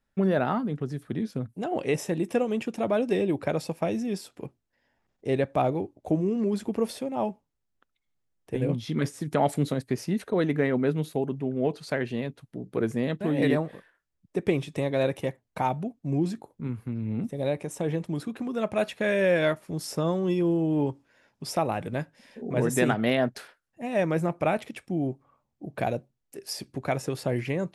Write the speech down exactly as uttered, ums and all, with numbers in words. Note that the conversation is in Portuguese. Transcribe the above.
Mulherada, inclusive por isso? Não, esse é literalmente o trabalho dele. O cara só faz isso, pô. Ele é pago como um músico profissional, entendeu? Entendi, mas se tem uma função específica ou ele ganha o mesmo soldo de um outro sargento, por, por exemplo, É, ele é e. um. Depende, tem a galera que é cabo, músico, e Uhum. tem a galera que é sargento músico. O que muda na prática é a função e o, o salário, né? O Mas assim, ordenamento. é, mas na prática, tipo, o cara, se pro cara ser o sargento,